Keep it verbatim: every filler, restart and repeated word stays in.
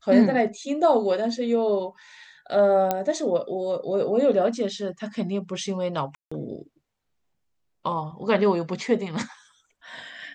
好像在嗯。哪里听到过，但是又，呃，但是我我我我有了解是，他肯定不是因为脑部哦，我感觉我又不确定了。